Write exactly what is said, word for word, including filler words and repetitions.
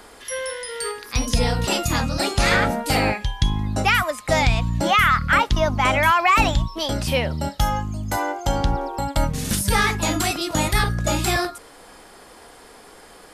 And Joe came tumbling after. That was good. Yeah, I feel better already. Me too. Scott and Whitney went up the hill.